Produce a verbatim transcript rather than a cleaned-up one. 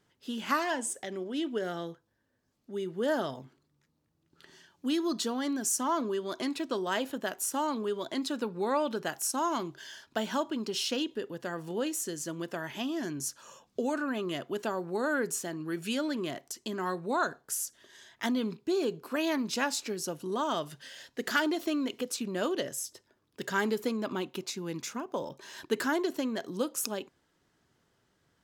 He has, and we will, we will. We will join the song. We will enter the life of that song. We will enter the world of that song by helping to shape it with our voices and with our hands, ordering it with our words and revealing it in our works, and in big, grand gestures of love, the kind of thing that gets you noticed, the kind of thing that might get you in trouble, the kind of thing that looks like